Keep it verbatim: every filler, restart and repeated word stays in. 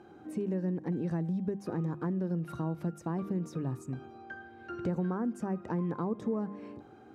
Erzählerin an ihrer Liebe zu einer anderen Frau verzweifeln zu lassen. Der Roman zeigt einen Autor,